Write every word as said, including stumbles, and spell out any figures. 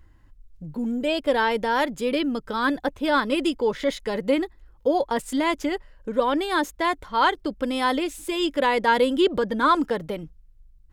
गुंडे कराएदार जेह्ड़े मकान हथेआने दी कोशश करदे न, ओह् असलै च रौह्ने आस्तै थाह्‌र तुप्पने आह्‌ले स्हेई कराएदारें गी बदनाम करदे न।